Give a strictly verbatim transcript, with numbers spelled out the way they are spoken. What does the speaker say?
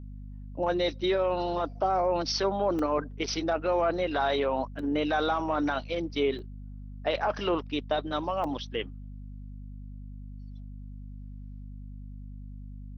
Ngunit yung taong sumunod, isinagawa nila yung nilalaman ng Injil ay aklul kitab ng mga Muslim.